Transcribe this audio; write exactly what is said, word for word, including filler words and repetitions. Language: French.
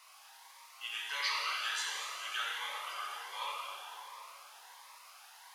Il est agent de liaison également entre le Rhône